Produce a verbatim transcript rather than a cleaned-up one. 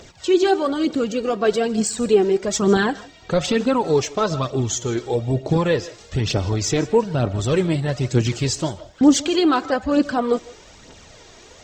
چه جوانای تاجیک را به جنگ سوریه میکشاند؟ کفشرگر آشپز و اوستای آبو کورز پیشه های سرپرد در بازار مهنتی تاجیکستان. مشکل مکتب های کم